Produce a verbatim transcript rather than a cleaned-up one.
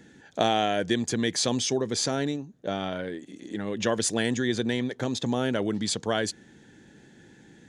uh, them to make some sort of a signing. Uh, you know, Jarvis Landry is a name that comes to mind. I wouldn't be surprised